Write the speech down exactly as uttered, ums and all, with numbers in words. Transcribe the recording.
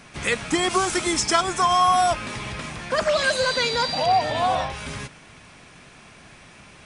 徹底分析しちゃうぞー。覚悟の姿になって